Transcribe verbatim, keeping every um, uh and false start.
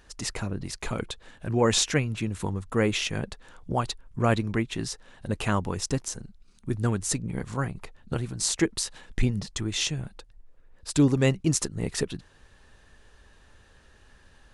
discoloured his coat, and wore a strange uniform of grey shirt, white riding breeches, and a cowboy Stetson, with no insignia of rank, not even strips pinned to his shirt. Still the men instantly accepted